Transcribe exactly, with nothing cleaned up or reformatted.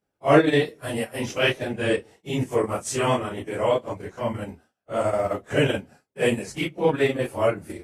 alle eine entsprechende Information, eine Beratung bekommen äh, können. Denn es gibt Probleme, vor allem für